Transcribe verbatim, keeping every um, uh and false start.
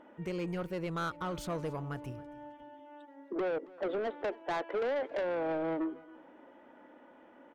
De l'Enyor de demà al Sol de bon matí. Bé, és un espectacle eh,